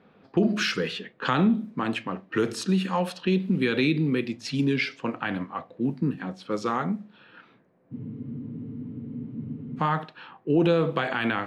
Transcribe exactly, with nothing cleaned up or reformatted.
Pumpschwäche kann manchmal plötzlich auftreten. Wir reden medizinisch von einem akuten Herzversagen oder bei einer